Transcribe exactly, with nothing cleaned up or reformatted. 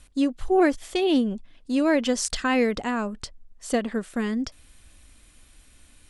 "You poor thing, you are just tired out," said her friend.